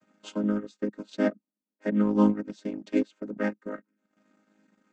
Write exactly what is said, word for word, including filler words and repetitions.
also noticed the cassette had no longer the same taste for the back garden.